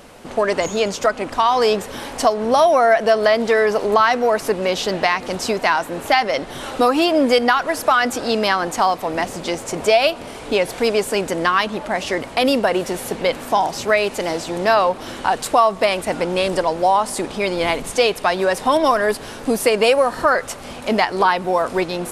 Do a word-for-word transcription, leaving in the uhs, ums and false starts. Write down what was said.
Reported that he instructed colleagues to lower the lender's LIBOR submission back in two thousand seven. Mohiuddin did not respond to email and telephone messages today. He has previously denied he pressured anybody to submit false rates. And as you know, uh, twelve banks have been named in a lawsuit here in the United States by U S homeowners who say they were hurt in that LIBOR rigging